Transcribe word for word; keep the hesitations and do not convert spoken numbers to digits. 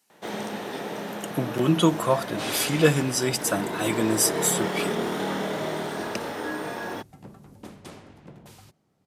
Ubuntu kocht in vieler Hinsicht sein eigenes Süppchen.